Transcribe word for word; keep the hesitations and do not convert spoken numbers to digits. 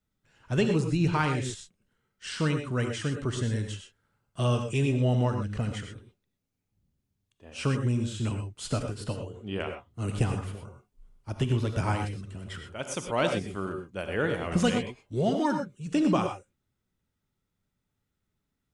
I think it was the highest shrink rate, shrink percentage of any Walmart in the country. Shrink means, you know, stuff that's stolen. Yeah. Unaccounted for. I think it was like the highest in the country. That's surprising for that area. Because like Walmart, you think about it.